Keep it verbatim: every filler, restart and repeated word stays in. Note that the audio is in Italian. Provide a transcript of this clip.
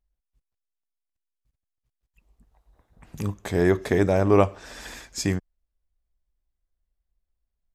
Ok, ok, dai, allora sì.